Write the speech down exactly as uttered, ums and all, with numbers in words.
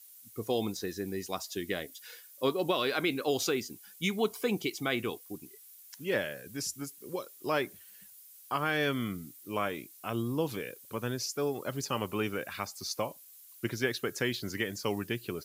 performances in these last two games. Well, I mean, all season. You would think it's made up, wouldn't you? Yeah, this, this, what, like, I am, like, I love it, but then it's still, every time I believe that it has to stop, because the expectations are getting so ridiculous